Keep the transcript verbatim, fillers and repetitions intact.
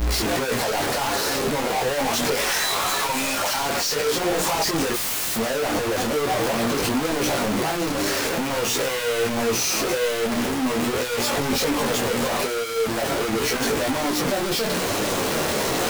Si no es palanca, no lo creemos que con acceso fácil de la población del departamento que no nos acompañe, nos, eh, nos, eh, nos escuchen con respecto a que las proyecciones que tenemos en esta noche,